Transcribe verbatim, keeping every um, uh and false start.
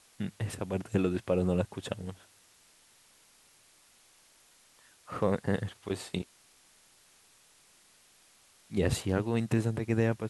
Mm, Esa parte de los disparos no la escuchamos. Joder, pues sí. Y así algo interesante que te haya pasado.